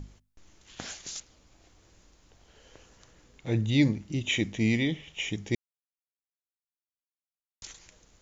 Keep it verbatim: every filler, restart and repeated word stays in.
один и четыре четыре